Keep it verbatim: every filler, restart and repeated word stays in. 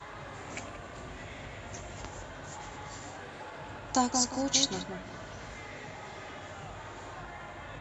Так скучно.